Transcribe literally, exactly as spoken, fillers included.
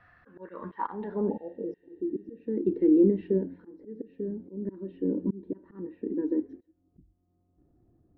wurde unter anderem auch ins Portugiesische, Italienische, Französische, Ungarische und Japanische übersetzt.